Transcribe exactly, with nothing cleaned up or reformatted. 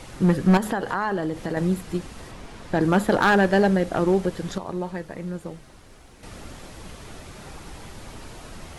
مثل اعلى للتلاميذ دي. فالمثل الاعلى ده لما يبقى روبوت ان شاء الله هيبقى ايه النظام؟